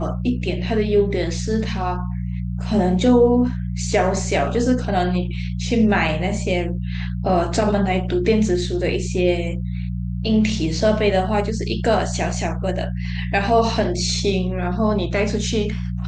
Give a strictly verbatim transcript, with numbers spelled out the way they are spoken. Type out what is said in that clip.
呃一点，它的优点是它可能就小小，就是可能你去买那些呃专门来读电子书的一些硬体设备的话，就是一个小小个的，然后很轻，然后你带出去